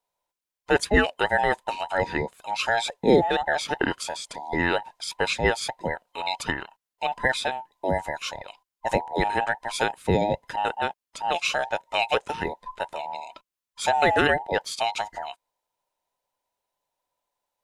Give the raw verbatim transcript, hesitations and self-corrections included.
But we underneath behavioral health ensures all members have access to new specialist support anytime, in person or virtually, with a one hundred percent full commitment to make sure that they get the help that they need, so no matter what stage of grief.